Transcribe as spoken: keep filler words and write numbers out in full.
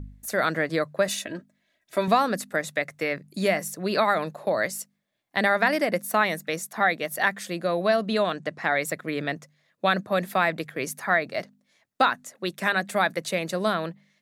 Sir Andre, your question. From Valmet's perspective, yes, we are on course. And our validated science-based targets actually go well beyond the Paris Agreement one point five degrees target. But we cannot drive the change alone,